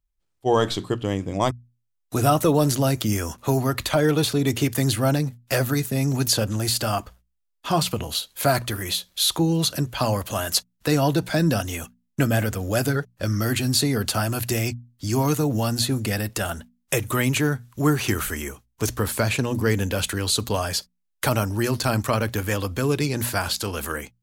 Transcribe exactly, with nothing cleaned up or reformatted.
Forex or crypto or anything like that. Without the ones like you, who work tirelessly to keep things running, everything would suddenly stop. Hospitals, factories, schools, and power plants, they all depend on you. No matter the weather, emergency, or time of day, you're the ones who get it done. At Grainger, we're here for you with professional-grade industrial supplies. Count on real-time product availability and fast delivery.